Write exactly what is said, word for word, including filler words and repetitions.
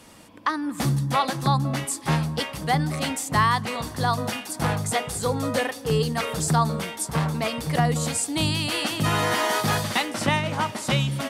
Aan voetbal het land, ik ben geen stadionklant. Ik zet zonder enig verstand mijn kruisjes neer. En zij had zeven